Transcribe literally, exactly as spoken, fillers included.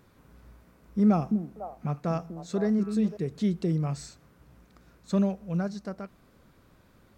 今またそれについて聞いています。その同じ戦い